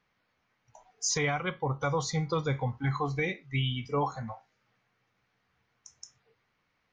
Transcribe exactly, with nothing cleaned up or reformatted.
Se ha reportado cientos de complejos de dihidrógeno.